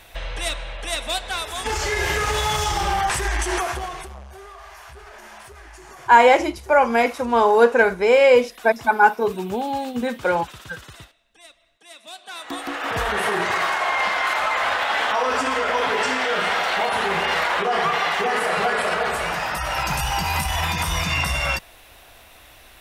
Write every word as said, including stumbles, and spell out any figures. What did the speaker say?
Levanta a mão. Aí a gente promete uma outra vez que vai chamar todo mundo e pronto. Levanta a mão.